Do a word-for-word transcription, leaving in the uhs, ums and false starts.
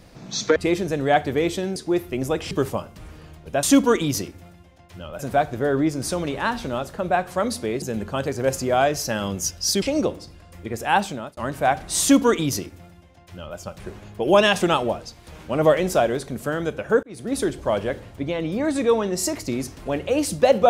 expectations and reactivations with things like Superfund. But that's super easy. No, that's in fact the very reason so many astronauts come back from space in the context of S T Is sounds super shingles, because astronauts are in fact super easy. No, that's not true. But one astronaut was. One of our insiders confirmed that the herpes research project began years ago in the sixties when ace bedbug